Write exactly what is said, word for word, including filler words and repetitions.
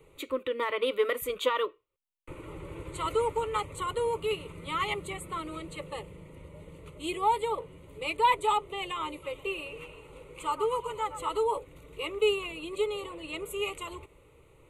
చుకుంటున్నారని విమర్శించారు. చదువుకున్న చదువుకి న్యాయం చేస్తాను అని చెప్పారు. ఈరోజు మెగా జాబ్ మేళా అని పెట్టి చదువుకున్న చదువు ఎంబీఏ ఇంజనీరింగ్ ఎంసీఏ చదువు